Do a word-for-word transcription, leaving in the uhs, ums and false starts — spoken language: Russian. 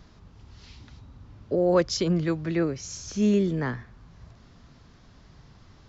очень люблю сильно